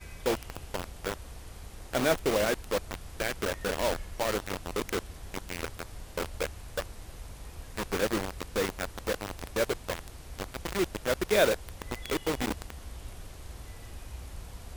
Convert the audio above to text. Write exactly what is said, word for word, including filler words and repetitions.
And that's the way I look at that. I say, oh, part of the religious is that everyone would say has to get together. You have to get it.